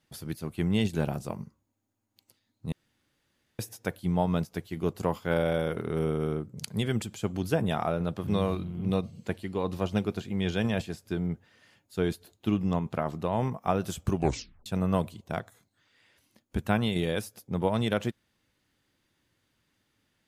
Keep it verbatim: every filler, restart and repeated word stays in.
sobie całkiem nieźle radzą. Jest taki moment takiego trochę, nie wiem czy przebudzenia, ale na pewno no, takiego odważnego też i mierzenia się z tym, co jest trudną prawdą, ale też próbą się na nogi, tak? Pytanie jest, no bo oni raczej